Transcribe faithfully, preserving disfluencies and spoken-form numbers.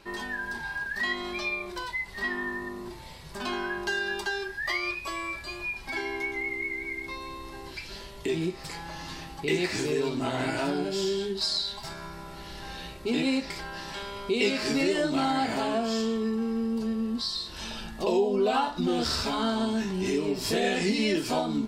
Ik, ik wil naar huis. Ik, ik wil naar huis. Oh, laat me gaan, heel ver hier vandaan.